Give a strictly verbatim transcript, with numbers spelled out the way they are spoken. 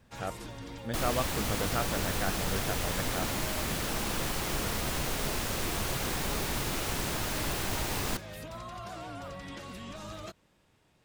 ครับไม่ทราบว่าคุณพอจะทราบสถานการณ์ของบริษัทเราไหมครับ